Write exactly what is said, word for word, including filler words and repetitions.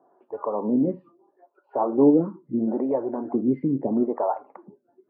De Coromines, Salduga vindria d'un antiquíssim camí de cavall.